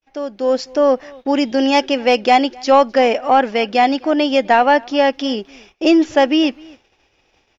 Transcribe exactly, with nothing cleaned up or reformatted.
तो दोस्तों, पूरी दुनिया के वैज्ञानिक चौंक गए और वैज्ञानिकों ने यह दावा किया कि इन सभी